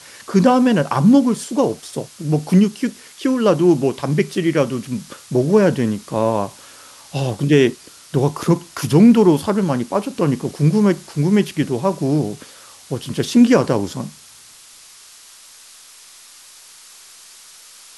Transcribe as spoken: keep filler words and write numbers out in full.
그다음에는 안 먹을 수가 없어. 뭐 근육 키, 키우려도 뭐 단백질이라도 좀 먹어야 되니까. 아, 근데 너가 그, 그 정도로 살을 많이 빠졌다니까 궁금해, 궁금해지기도 하고, 어, 진짜 신기하다, 우선.